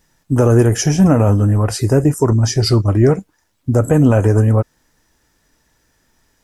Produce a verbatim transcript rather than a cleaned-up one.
De la Direcció General d'Universitat i Formació Superior depèn l'Àrea d'Universitat.